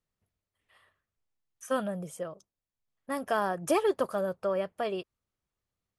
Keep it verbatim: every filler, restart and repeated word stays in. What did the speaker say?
そうなんですよ。なんか、ジェルとかだと、やっぱり、